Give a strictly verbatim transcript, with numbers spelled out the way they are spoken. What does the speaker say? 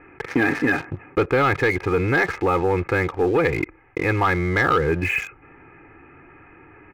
Yeah, yeah. But then I take it to the next level and think, well, wait, in my marriage,